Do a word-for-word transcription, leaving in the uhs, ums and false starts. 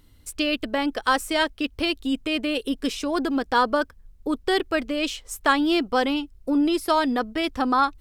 state bank आसेआ किट्ठे कीते दे इक शोध मताबक, उत्तर प्रदेश सताइयें ब'रें उन्नी सौ नब्बे थमां